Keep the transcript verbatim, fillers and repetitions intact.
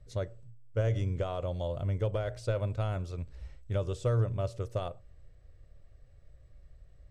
it's like begging God almost. I mean, go back seven times, and you know the servant must have thought,